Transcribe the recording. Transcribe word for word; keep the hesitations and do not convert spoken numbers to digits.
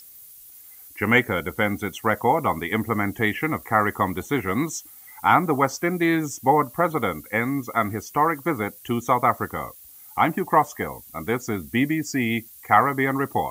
Jamaica defends its record on the implementation of CARICOM decisions, and the West Indies board president ends an historic visit to South Africa. I'm Hugh Crosskill, and this is B B C Caribbean Report.